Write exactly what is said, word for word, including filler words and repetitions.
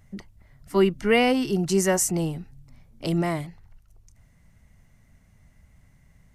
For we pray in Jesus' name. Amen.